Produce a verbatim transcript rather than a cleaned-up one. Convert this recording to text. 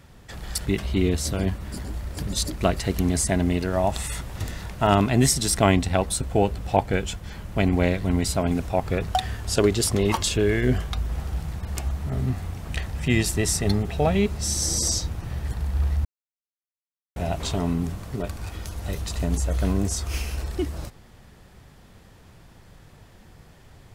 bit here, so I'm just like taking a centimetre off. Um, and this is just going to help support the pocket when we're when we're sewing the pocket. So we just need to um, fuse this in place. About um, like eight to ten seconds.